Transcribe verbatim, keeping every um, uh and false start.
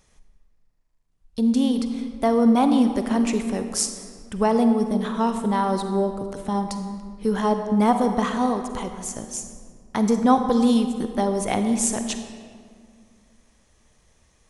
Indeed, there were many of the country folks, dwelling within half an hour's walk of the fountain, who had never beheld Pegasus, and did not believe that there was any such